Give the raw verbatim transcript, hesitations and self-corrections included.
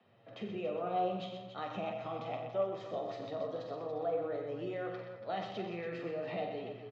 to be arranged. I can't contact those folks until just a little later in the year. Last two years we have had the